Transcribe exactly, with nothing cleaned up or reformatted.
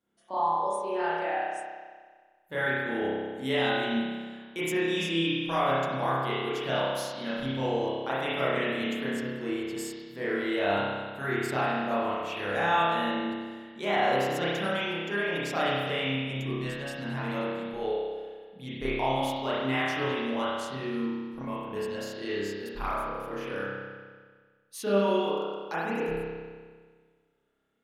fall. We'll see how it goes. Very cool. Yeah, I mean, it's an easy product to market, which helps. You know, people I think are going to be intrinsically just very, uh, very excited about wanting to share it out, and yeah, it's just like turning turning an exciting thing into a business, and then having other people you they almost like naturally want to promote the business is is powerful for sure. So I think